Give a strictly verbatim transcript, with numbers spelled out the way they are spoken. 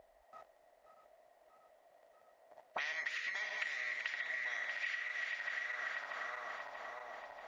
I'm smoking too much.